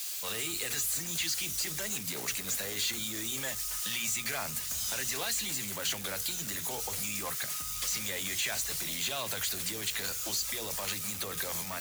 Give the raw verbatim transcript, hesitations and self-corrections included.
Лэй – это сценический псевдоним девушки, настоящее ее имя – Лиззи Грант. Родилась Лиззи в небольшом городке недалеко от Нью-Йорка. Семья ее часто переезжала, так что девочка успела пожить не только в